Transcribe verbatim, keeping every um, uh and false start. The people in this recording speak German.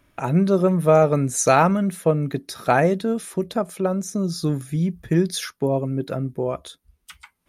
anderem waren Samen von Getreide, Futterpflanzen sowie Pilzsporen mit an Bord.